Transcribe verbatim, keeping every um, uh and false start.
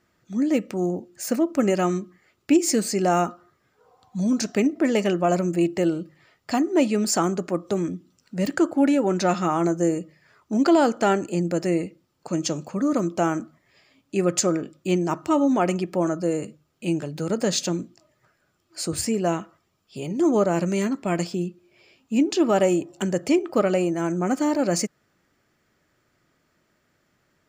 முல்லைப்பூ, சிவப்பு நிறம், பி சுசிலா. மூன்று பெண் பிள்ளைகள் வளரும் வீட்டில் கண்மையும் சாந்து பொட்டும் வெறுக்கக்கூடிய ஒன்றாக ஆனது உங்களால் தான் என்பது கொஞ்சம் கொடூரம்தான். இவற்றுள் என் அப்பாவும் அடங்கி போனது எங்கள் துரதிர்ஷ்டம். சுசீலா என்ன ஓர் அருமையான பாடகி! இன்று வரை அந்த தேன் குரலை நான் மனதார ரசி